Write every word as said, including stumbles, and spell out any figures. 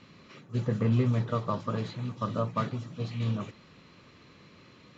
with the Delhi Metro Corporation for the participation in